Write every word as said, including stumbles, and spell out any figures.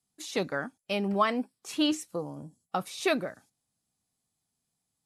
sugar and one teaspoon of sugar.